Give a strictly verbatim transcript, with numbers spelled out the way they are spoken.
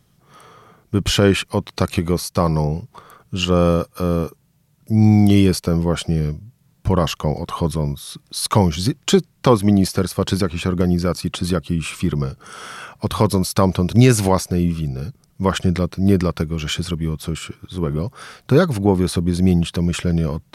by przejść od takiego stanu, że nie jestem właśnie porażką odchodząc skądś, czy to z ministerstwa, czy z jakiejś organizacji, czy z jakiejś firmy, odchodząc stamtąd nie z własnej winy, właśnie dla, nie dlatego, że się zrobiło coś złego, to jak w głowie sobie zmienić to myślenie od